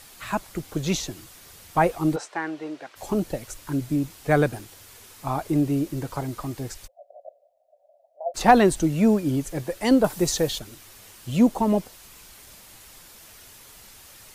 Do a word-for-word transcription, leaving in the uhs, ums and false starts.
have to position by understanding that context and be relevant uh, in the in the current context. My challenge to you is, at the end of this session, you come up